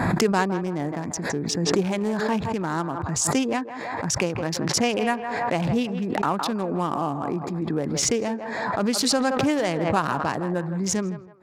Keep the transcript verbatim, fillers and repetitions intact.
Det var nemlig en adgang til følelser. Det handlede rigtig meget om at præstere og skabe resultater, være helt vildt autonome og individualisere. Og hvis du så var ked af det på arbejdet, når du ligesom